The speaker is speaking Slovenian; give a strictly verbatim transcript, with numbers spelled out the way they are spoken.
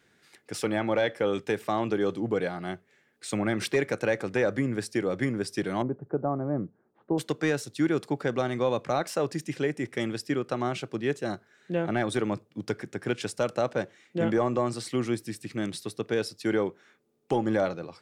ki so njemu rekli te founderji od Uberja, ne, ki so mu, ne vem, štirikrat rekli, da bi investiral, a bi investiral. On bi takrat dal, ne vem, sto do sto petdeset jurjev, tako je bila njegova praksa v tistih letih, ki je investiral v ta manjša podjetja, ja. a ne, oziroma v tak, takrat še start-upe, ja. in bi on dan zaslužil iz tistih, ne vem, sto do sto petdeset jurjev pol milijarde lahko.